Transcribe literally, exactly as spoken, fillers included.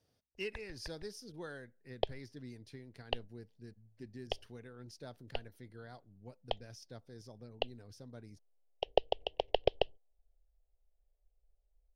It is. So this is where it pays to be in tune kind of with the, the Diz Twitter and stuff and kind of figure out what the best stuff is. Although, you know, somebody's